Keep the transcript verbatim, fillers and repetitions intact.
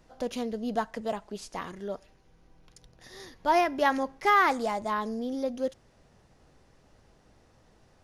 ottocento V-Bucks per acquistarlo. Poi abbiamo Kalia da milleduecento